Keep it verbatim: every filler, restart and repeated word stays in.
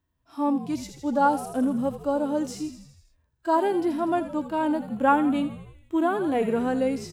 हम किछु उदास अनुभव कऽ रहल छी कारण जे हमर दोकानक ब्रांडिंग पुरान लागि रहल अछि।